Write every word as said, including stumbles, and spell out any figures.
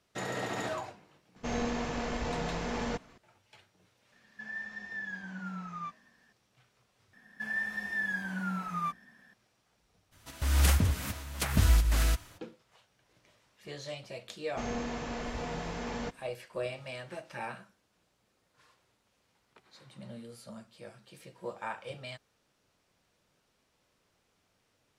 Fiz, gente, aqui, ó. Aí ficou a emenda, tá? Deixa eu diminuir o som aqui, ó. Aqui ficou a emenda.